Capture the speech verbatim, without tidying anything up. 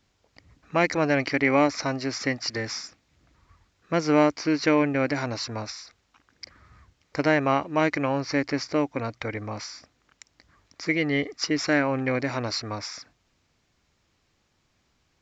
マイクまでの距離はさんじゅっセンチです。まずは通常音量で話します。ただいまマイクの音声テストを行っております。次に小さい音量で話します。